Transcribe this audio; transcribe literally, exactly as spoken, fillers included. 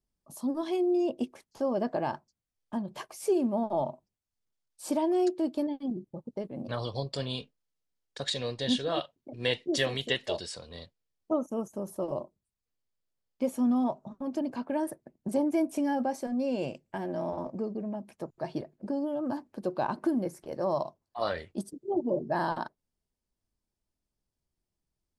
その辺に行くと、だから、あの、タクシーも知らないといけないんですよ、ホテルに。なるほど。本当にタクシーの運転手がめっちゃそうそう見てってことそうそう。ですよね。そうそうそうそう。で、その、本当にかく乱、全然違う場所に、あの、Google マップとかひら、Google マップとか開くんですけど、はい。位置情報が